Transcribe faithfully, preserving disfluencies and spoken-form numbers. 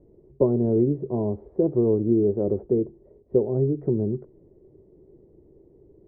Binaries are several years out of date, so I recommend